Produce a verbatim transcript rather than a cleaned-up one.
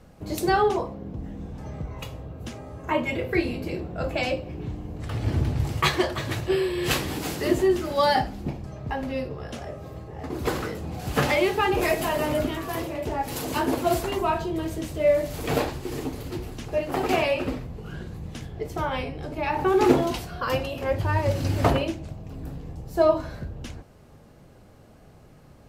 Just know I did it for YouTube, okay? This is what I'm doing with my life. I need to find a hair tag. I can't find a hair tag. I'm supposed to be watching my sister, but it's okay. It's fine. Okay, I found a little tiny hair tie, as you can see. So